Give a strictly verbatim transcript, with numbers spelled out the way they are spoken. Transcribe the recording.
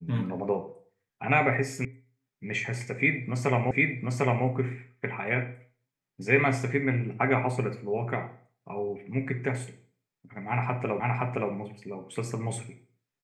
من إمم. رمضان. أنا باحس مش هاستفيد مثلًا مفيد مثلًا موقف في الحياة زي ما هاستفيد من حاجة حصلت في الواقع أو ممكن تحصل. إحنا معانا حتى لو معانا حتى لو مس لو مسلسل مصري.